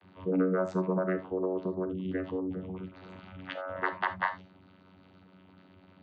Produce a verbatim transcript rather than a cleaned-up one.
骨がそこまでこの男に入れ込んでおる。